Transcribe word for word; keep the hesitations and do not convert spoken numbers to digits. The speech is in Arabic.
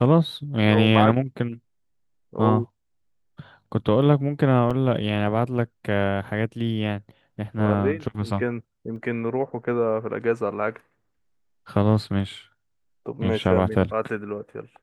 خلاص يعني انا وبعد ممكن. أقول اه كنت اقول لك ممكن اقول لك يعني ابعت لك آه، حاجات ليه يعني احنا وريني، نشوفها سوا. يمكن يمكن نروح وكده في الأجازة ولا حاجة. خلاص ماشي. طب ماشي ماشي يا أمين، هبعتها لك. ابعتلي دلوقتي يلا.